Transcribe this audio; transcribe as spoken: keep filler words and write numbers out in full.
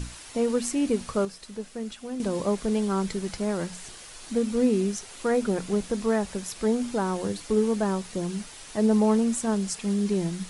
They were seated close to the French window opening onto the terrace. The breeze, fragrant with the breath of spring flowers, blew about them, and the morning sun streamed in.